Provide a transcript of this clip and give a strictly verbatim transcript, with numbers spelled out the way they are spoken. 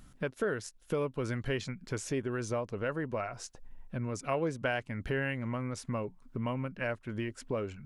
At first, Philip was impatient to see the result of every blast, and was always back and peering among the smoke the moment after the explosion.